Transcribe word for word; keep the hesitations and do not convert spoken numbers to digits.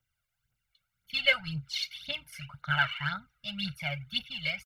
tilawin ttcetkin-d seg uqraḥ-a imi yettɛeddi tilas